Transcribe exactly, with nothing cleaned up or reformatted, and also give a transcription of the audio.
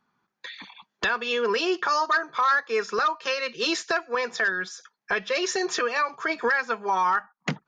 W. Lee Colburn Park is located east of Winters, adjacent to Elm Creek Reservoir.